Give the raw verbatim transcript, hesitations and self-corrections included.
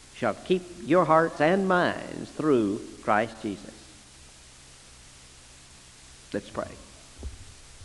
shall keep your hearts and minds through Christ Jesus. Let's pray.